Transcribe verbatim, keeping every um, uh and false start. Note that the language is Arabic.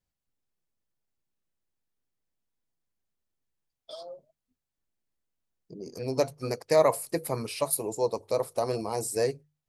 يعني نقدر انك تعرف تفهم الشخص اللي قصادك، تعرف تتعامل معاه ازاي.